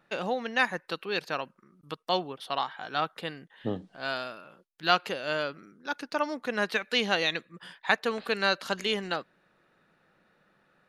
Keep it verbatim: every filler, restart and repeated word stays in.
هو من ناحية التطوير ترى بتطور صراحة، لكن آه لكن آه لكن ترى ممكن انها تعطيها يعني، حتى ممكن انها تخليه انه